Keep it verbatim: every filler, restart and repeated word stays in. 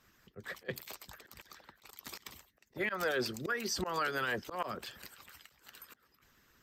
Okay. Damn, that is way smaller than I thought.